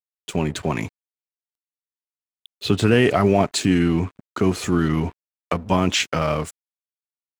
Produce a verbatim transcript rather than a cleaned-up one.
twenty twenty. So today I want to go through a bunch of